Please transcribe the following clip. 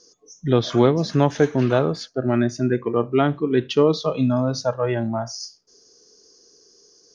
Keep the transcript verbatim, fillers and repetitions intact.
Los huevos no fecundados permanecen de color blanco lechoso y no desarrollan más.